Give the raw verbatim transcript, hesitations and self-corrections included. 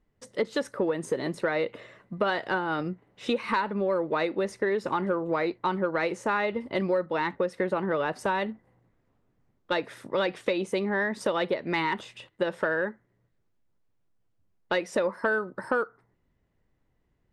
it's just coincidence, right? But um, she had more white whiskers on her white on her right side and more black whiskers on her left side, like like facing her, so like it matched the fur. Like so, her her